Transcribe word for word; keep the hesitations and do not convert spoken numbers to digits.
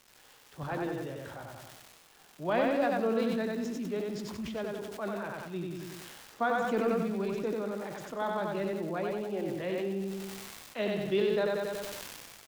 to harness their craft. While we acknowledge that this event is crucial to honor athletes, funds cannot be wasted on extravagant wining and dining and build up